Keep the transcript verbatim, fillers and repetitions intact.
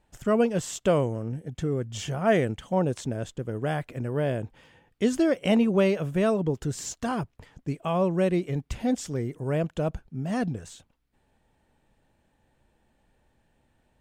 Throwing a stone into a giant hornet's nest of Iraq and Iran, is there any way available to stop the already intensely ramped-up madness?